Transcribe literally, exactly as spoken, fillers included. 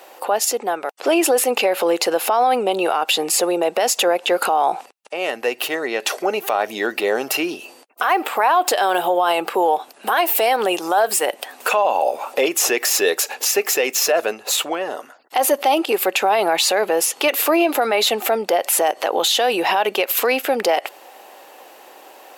Requested number. Please listen carefully to the following menu options so we may best direct your call. And they carry a twenty-five year guarantee. I'm proud to own a Hawaiian pool. My family loves it. Call eight six six, six eight seven, S W I M. As a thank you for trying our service, get free information from DebtSet that will show you how to get free from debt